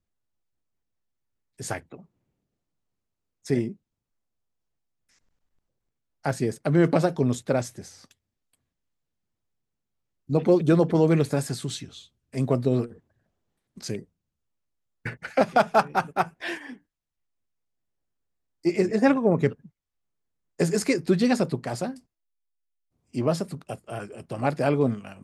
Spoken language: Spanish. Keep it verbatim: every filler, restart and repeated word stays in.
Exacto. Sí, así es. A mí me pasa con los trastes. No puedo, yo no puedo ver los trastes sucios. En cuanto, sí. Es, es algo como que, es, es que tú llegas a tu casa y vas a, tu- a, a- a tomarte algo en la-